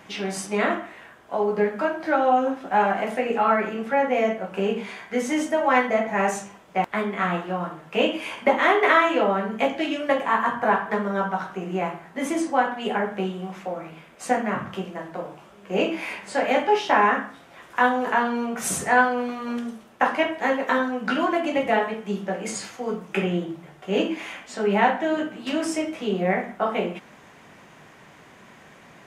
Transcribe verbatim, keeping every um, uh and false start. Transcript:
niya. Odor control, uh, F A R infrared, okay? This is the one that has the anion, okay? The anion, ito yung nag-a-attract ng mga bacteria. This is what we are paying for sa napkin na to, okay? So, ito siya, ang, ang, ang, takip, ang, ang glue na ginagamit dito is food grade, okay? So, we have to use it here, okay?